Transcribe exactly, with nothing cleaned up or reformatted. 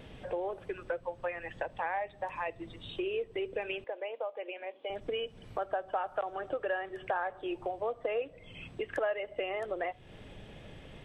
Todos que nos acompanham nesta tarde da Rádio Justiça, e para mim também, Valterina, é sempre uma satisfação muito grande estar aqui com vocês, esclarecendo, né,